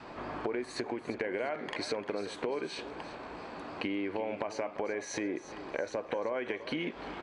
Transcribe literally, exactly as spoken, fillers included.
por esse circuito integrado, que são transistores, que vão passar por esse, essa toroide aqui,